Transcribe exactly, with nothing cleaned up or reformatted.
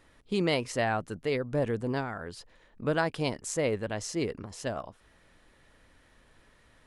He makes out that they are better than ours, but I can't say that I see it myself.